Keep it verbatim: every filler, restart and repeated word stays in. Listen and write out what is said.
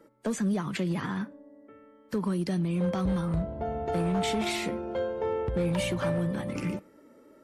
都曾咬着牙度过一段没人帮忙、没人支持、没人嘘寒问暖的日子。